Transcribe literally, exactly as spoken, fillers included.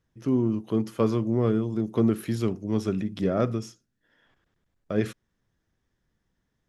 Tu, quando tu faz alguma, eu lembro quando eu fiz algumas ali guiadas, aí